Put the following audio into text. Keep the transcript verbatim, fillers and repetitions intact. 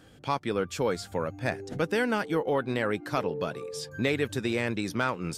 popular choice for a pet. But they're not your ordinary cuddle buddies. Native to the Andes Mountains,